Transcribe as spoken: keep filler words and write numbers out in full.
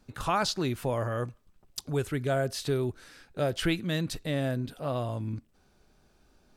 costly for her with regards to uh, treatment and um,